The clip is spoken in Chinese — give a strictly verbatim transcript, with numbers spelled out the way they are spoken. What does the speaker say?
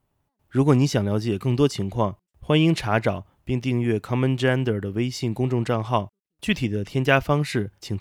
如果你想了解更多情况，欢迎查找并订阅 Common Gender 的微信公众账号，具体的添加方式请